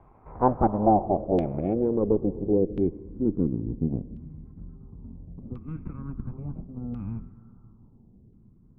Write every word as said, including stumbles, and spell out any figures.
Он поделился своим мнением об этой ситуации с экономикой. С одной стороны, конечно,